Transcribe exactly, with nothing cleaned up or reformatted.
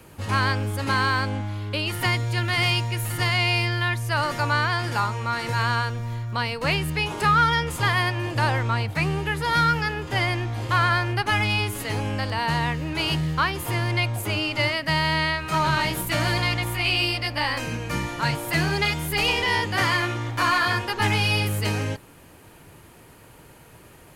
Handsome man, he said you'll make a sailor, so come along, my man. My waist being tall and slender, my fingers long and thin, and very soon they learned me. I soon exceeded them, oh, I soon exceeded them, I soon exceeded them, and very soon.